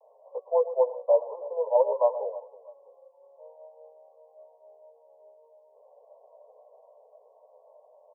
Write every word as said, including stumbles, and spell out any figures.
Support points by loosening all your muscles.